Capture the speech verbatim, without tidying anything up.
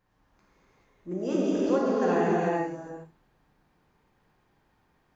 Мне никто не нравится.